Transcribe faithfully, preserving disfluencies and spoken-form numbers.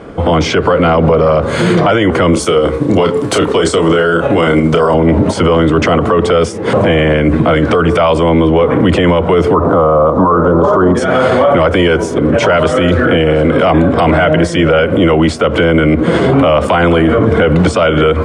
on ship right now, but uh, I think it comes to what took place over there when their own civilians were trying to protest, and I think thirty thousand of them is what we came up with, were uh, murdered in the streets. You know, I think it's a travesty, and I'm, I'm happy to see that, you know, we stepped in and uh, finally have decided to